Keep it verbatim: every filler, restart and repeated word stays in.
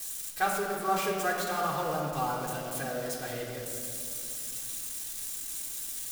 Catherine of Russia drags down a whole empire with her nefarious behaviour.